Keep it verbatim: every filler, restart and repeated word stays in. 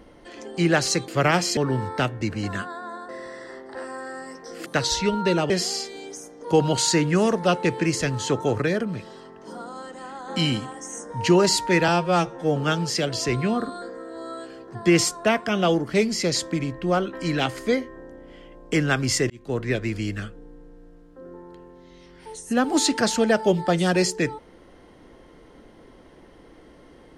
y las frases voluntad divina. Estación de la vez como Señor, date prisa en socorrerme. Y yo esperaba con ansia al Señor. Destacan la urgencia espiritual y la fe en la misericordia divina. La música suele acompañar este